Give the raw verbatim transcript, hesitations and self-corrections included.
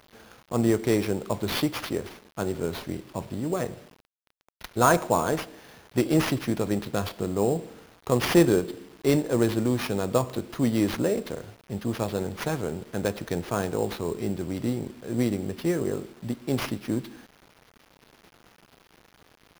on the occasion of the sixtieth anniversary of the U N. Likewise, the Institute of International Law considered in a resolution adopted two years later, in two thousand seven, and that you can find also in the reading, reading material, the Institute